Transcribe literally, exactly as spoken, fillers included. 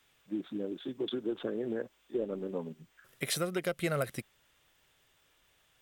δύο χιλιάδες είκοσι δεν θα είναι οι αναμενόμενοι. Εξετάζονται κάποιοι εναλλακτικοί